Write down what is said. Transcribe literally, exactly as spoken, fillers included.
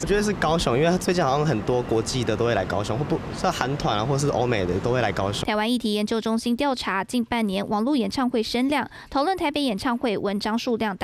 我觉得是高雄，因为最近好像很多国际的都会来高雄，或不是韩团啊，或是欧美的都会来高雄。台湾议题研究中心调查，近半年网络演唱会声量，讨论台北演唱会文章数量。